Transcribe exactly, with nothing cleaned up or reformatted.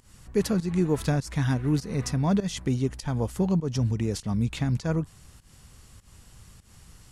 به تازگی گفته است که هر روز اعتمادش به یک توافق با جمهوری اسلامی کمتر و